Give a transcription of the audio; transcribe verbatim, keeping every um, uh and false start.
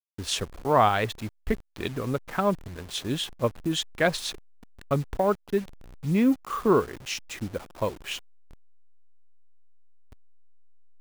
with surprise depicted on the countenances of his guests, imparted new courage to the host.